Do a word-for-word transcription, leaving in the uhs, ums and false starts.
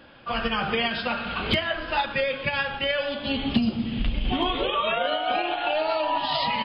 Fazendo a festa, quero saber cadê o Dudu?